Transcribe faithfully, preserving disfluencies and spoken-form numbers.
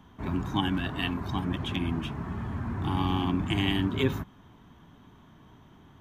on climate and climate change. Um, and if